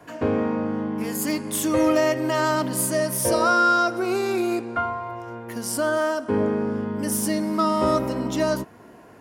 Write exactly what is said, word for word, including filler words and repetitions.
Is it too late now to say sorry? 'Cause I'm missing more than just